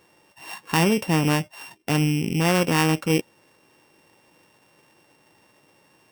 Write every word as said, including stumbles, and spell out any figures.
highly tonal, and melodically